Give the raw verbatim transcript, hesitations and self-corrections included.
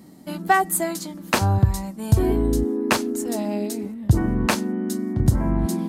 But searching for the answer.